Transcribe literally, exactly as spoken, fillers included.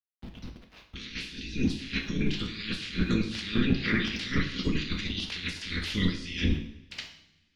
Diesem Punkt war das Verfahrensrecht unabhängig vorgesehen.